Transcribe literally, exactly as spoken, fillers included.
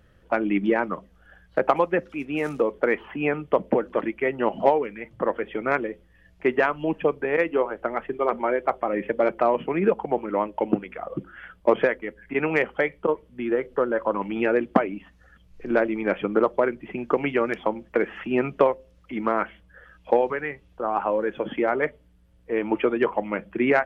tan liviano. Estamos despidiendo trescientos puertorriqueños jóvenes, profesionales, que ya muchos de ellos están haciendo las maletas para irse para Estados Unidos, como me lo han comunicado. O sea que tiene un efecto directo en la economía del país. La eliminación de los cuarenta y cinco millones son trescientos y más jóvenes, trabajadores sociales, eh, muchos de ellos con maestría